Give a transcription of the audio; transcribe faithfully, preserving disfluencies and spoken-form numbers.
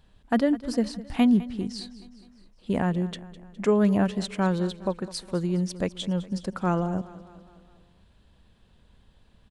I don't possess a penny piece, he added, drawing out his trousers pockets for the inspection of Mister Carlyle.